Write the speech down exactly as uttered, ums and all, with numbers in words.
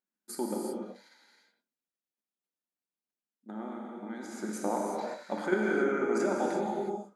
soda. Ah, ouais, c'est ça. Après, euh, vas-y, à ton tour.